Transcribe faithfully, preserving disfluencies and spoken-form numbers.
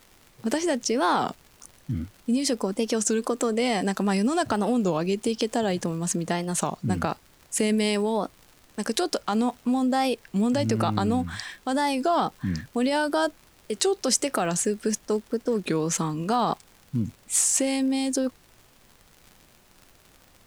私たちは離乳食を提供することでなんかまあ世の中の温度を上げていけたらいいと思いますみたいなさ、うん、なんか声明をなんかちょっとあの問題問題というか、うん、あの話題が盛り上がってちょっとしてからスープストック東京さんが声明と